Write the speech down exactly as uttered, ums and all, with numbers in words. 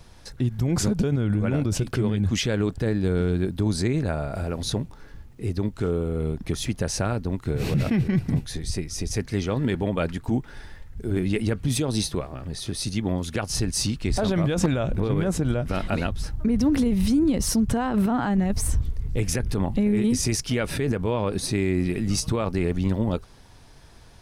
Et donc ça donc, donne le voilà, nom de cette qui, commune. Qui aurait couché à l'hôtel euh, d'Auzé, là, à Alençon. Et donc, euh, que suite à ça, donc, euh, voilà. donc c'est, c'est, c'est cette légende. Mais bon, bah, du coup, il euh, y, y a plusieurs histoires. Hein. Mais ceci dit, bon, on se garde celle-ci qui est sympa. Ah, j'aime bien celle-là. Ouais, j'aime ouais. bien celle-là. Vin à Naps. Mais, mais donc, les vignes sont à Vin à Naps. Exactement. Et, oui. Et c'est ce qui a fait, d'abord, c'est l'histoire des vignerons à